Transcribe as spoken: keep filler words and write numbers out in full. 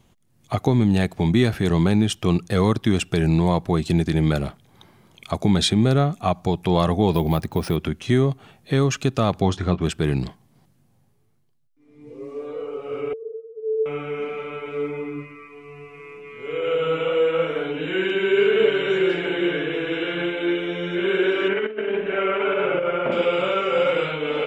Ακόμη μια εκπομπή αφιερωμένη στον εόρτιο Εσπερινουά που εκείνη την ημέρα. Ακούμε σήμερα από το αργό δογματικό Θεοτοκείο έως και τα απόστιχα του Εσπερινού.